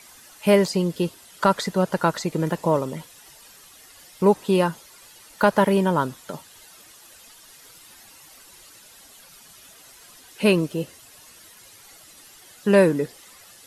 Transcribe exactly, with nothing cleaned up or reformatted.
Helsinki, kaksituhattakaksikymmentäkolme. Lukija Katariina Lantto. Henki. Löyly.